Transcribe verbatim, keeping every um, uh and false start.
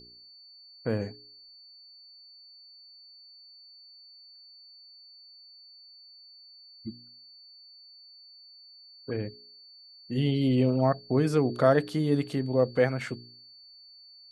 É. É. E uma coisa, o cara que ele quebrou a perna chu-